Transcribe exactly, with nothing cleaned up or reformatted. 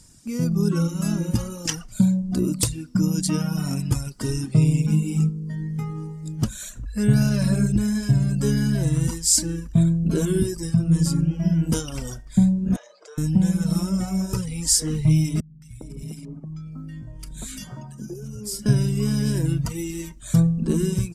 ये बुला तुझको जाना कभी रहने दे इस दर्द में जिंदा मैं तन्हा ही सही दिल से ये भी